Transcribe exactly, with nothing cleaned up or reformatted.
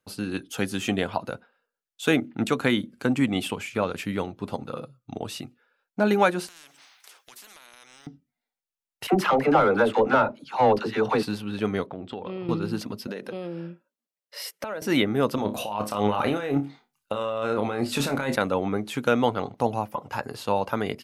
是垂直训练好的，所以你就可以根据你所需要的去用不同的模型。那另外就是我是蛮经常听到有人在说，那以后这些绘师是不是就没有工作了、嗯、或者是什么之类的、嗯、当然是也没有这么夸张啦，因为呃，我们就像刚才讲的，我们去跟梦想动画访谈的时候，他们也提